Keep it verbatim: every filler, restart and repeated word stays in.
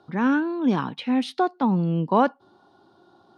랑聊天 수다 떤 것